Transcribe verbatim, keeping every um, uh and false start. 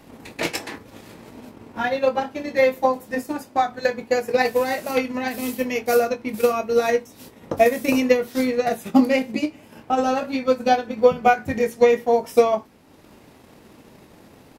And you know, back in the day, folks, this was popular because, like right now, even right now in Jamaica, a lot of people don't have lights, everything in their freezer. So maybe a lot of people's gonna be going back to this way, folks. So